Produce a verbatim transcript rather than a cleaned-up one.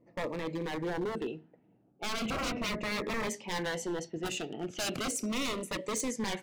but when I do my real movie. And I drew my character in this canvas in this position. And so this means that this is my